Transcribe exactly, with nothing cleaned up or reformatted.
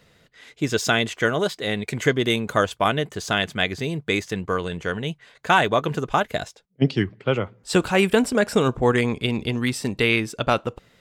He's a science journalist and contributing correspondent to Science Magazine based in Berlin, Germany. Kai, welcome to the podcast. Thank you. Pleasure. So Kai, you've done some excellent reporting in, in recent days about the